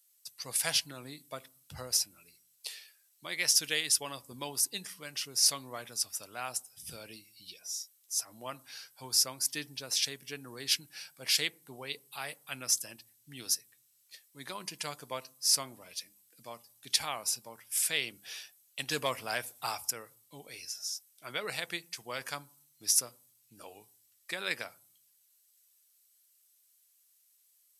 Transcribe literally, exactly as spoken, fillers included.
professionally but personally. My guest today is one of the most influential songwriters of the last thirty years. Someone whose songs didn't just shape a generation, but shaped the way I understand music. We're going to talk about songwriting, about guitars, about fame, and about life after Oasis. I'm very happy to welcome Mister Noel Gallagher.